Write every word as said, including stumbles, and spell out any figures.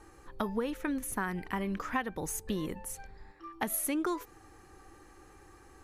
away from the sun at incredible speeds. A single